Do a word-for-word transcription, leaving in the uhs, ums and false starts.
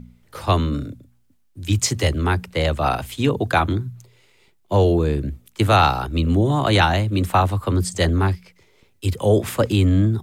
kom vi til Danmark, da jeg var fire år gammel. Og øh, det var min mor og jeg. Min far var kommet til Danmark et år forinden,